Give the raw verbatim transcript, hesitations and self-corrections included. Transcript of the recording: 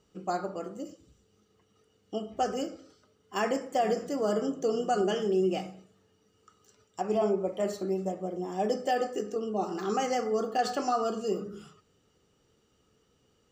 பார்க்க போகிறது முப்பது அடுத்தடுத்து வரும் துன்பங்கள் நீங்கள். அபிராமி பட்டர் சொல்லியிருக்கார் பாருங்கள், அடுத்தடுத்து துன்பம். நம்ம இதை ஒரு கஷ்டமாக வருது,